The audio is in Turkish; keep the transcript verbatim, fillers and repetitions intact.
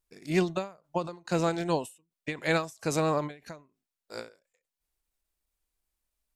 e, yılda bu adamın kazancı ne olsun? Diyelim en az kazanan Amerikan e,